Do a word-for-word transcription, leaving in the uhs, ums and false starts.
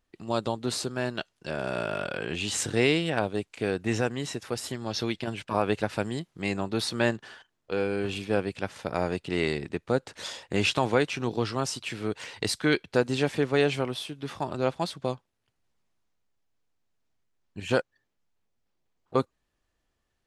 Moi, dans deux semaines, euh, j'y serai avec euh, des amis. Cette fois-ci, moi, ce week-end, je pars avec la famille. Mais dans deux semaines, euh, j'y vais avec la fa- avec les des potes. Et je t'envoie et tu nous rejoins si tu veux. Est-ce que tu as déjà fait le voyage vers le sud de Fran- de la France ou pas? Je... Ok.